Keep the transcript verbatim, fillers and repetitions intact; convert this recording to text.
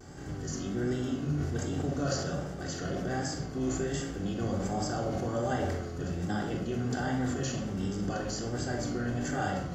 This eagerly eaten with equal gusto by striped bass, bluefish, bonito, and false albacore alike. If you have not yet given the anglerfish on the easy body silverside spurring a try,